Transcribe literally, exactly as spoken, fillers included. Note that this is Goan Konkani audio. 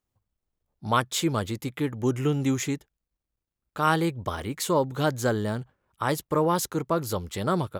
मातशी म्हाजी तिकेट बदलून दिवशीत? काल एक बारीकसो अपघात जाल्ल्यान आयज प्रवास करपाक जमचेंना म्हाका.